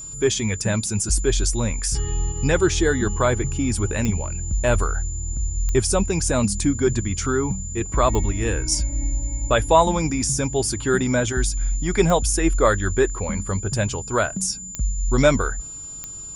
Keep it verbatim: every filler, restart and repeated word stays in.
phishing attempts, and suspicious links. Never share your private keys with anyone, ever. If something sounds too good to be true, it probably is. By following these simple security measures, you can help safeguard your Bitcoin from potential threats. Remember,